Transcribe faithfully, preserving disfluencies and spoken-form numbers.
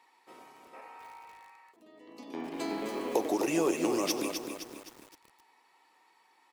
Ocurrió en un hospital.